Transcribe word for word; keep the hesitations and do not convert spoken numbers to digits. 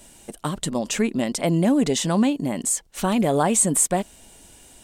with optimal treatment and no additional maintenance. Find a licensed spec...